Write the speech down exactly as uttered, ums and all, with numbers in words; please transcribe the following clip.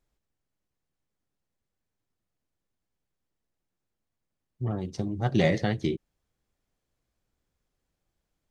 Rồi trong hết lễ sao đó chị?